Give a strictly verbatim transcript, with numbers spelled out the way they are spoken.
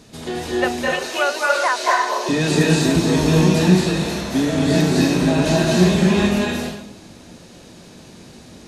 The Pink Rose Chapel.